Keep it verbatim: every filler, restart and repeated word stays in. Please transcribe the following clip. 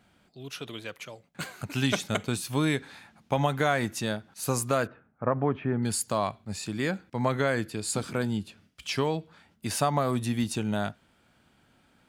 Лучшие друзья пчел. Отлично. То есть вы помогаете создать рабочие места на селе, помогаете сохранить пчел. И самое удивительное,